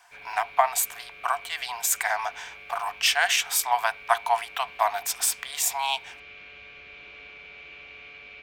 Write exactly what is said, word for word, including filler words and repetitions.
Na panství proti Vínském pro Češ slove takovýto tanec z písní